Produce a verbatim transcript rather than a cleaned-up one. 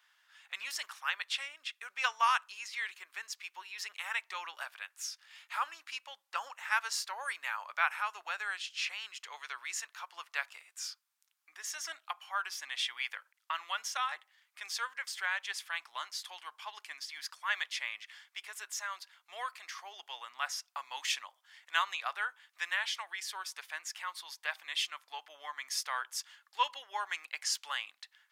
And using climate change, it would be a lot easier to convince people using anecdotal evidence. How many people don't have a story now about how the weather has changed over the recent couple of decades? This isn't a partisan issue either. On one side, conservative strategist Frank Luntz told Republicans to use climate change because it sounds more controllable and less emotional. And on the other, the National Resource Defense Council's definition of global warming starts, "Global warming explained.